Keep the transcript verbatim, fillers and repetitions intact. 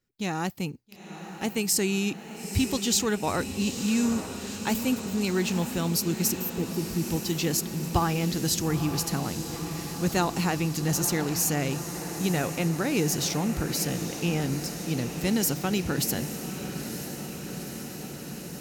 Yeah, I think, I think so. You people just sort of are you. you I think in the original films, Lucas expected people to just buy into the story he was telling, without having to necessarily say, you know, and Rey is a strong person, and you know, Finn is a funny person.